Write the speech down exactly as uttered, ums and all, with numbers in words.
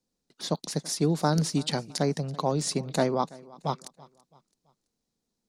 熟食小販市場制訂改善計劃或